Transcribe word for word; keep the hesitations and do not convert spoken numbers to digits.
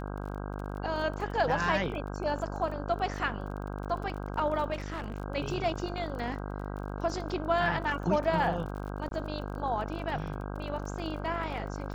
เออถ้าเกิดว่าใครติดเชื้อสักคนหนึ่งต้องไปขังต้องไปเอาเราไปขังในที่ใดที่หนึ่งนะเพราะฉันคิดว่าอนาคตอ่ะมันจะมีหมอที่แบบมีวัคซีนได้อ่ะฉัน